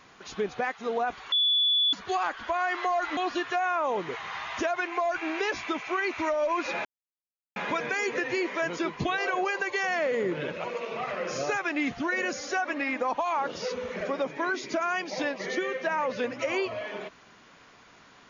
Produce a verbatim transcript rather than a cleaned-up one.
Spins back to the left. Blocked by Martin. Pulls it down. Devin Martin missed the free throws, but made the defensive play to win the game. seventy-three to seventy, the Hawks, for the first time since two thousand eight,